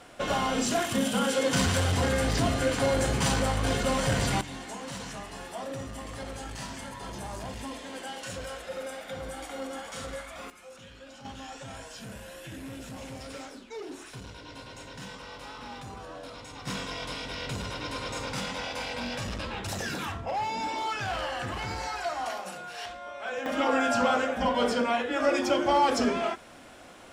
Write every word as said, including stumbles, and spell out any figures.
If you're ready to party,